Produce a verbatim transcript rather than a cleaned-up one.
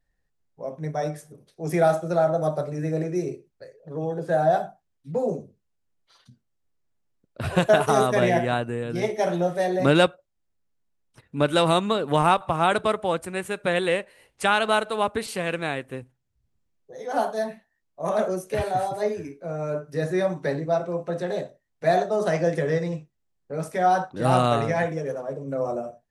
वो अपनी बाइक उसी रास्ते से ला रहा था, बहुत पतली सी गली थी, रोड से आया, बूम। हाँ भाई याद है, याद ये है। कर लो पहले। मतलब मतलब हम वहां पहाड़ पर पहुंचने से पहले चार बार तो वापस शहर में आए थे। सही बात है। और उसके अलावा भाई अ, जैसे हम पहली बार पे ऊपर चढ़े, पहले तो साइकिल चढ़े नहीं, फिर उसके बाद क्या बढ़िया हाँ। आइडिया दिया था भाई तुमने वाला।